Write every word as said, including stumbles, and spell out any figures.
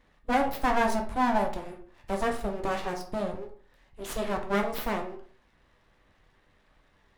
Not for as a poor widow, as often there has been, and she had one son.